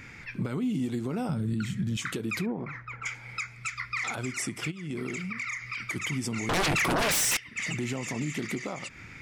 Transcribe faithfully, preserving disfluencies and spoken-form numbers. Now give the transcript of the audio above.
Bah oui, les voilà, les Juka des Tours, avec ces cris euh, que tous les embrouillards connaissent, ont déjà entendus quelque part.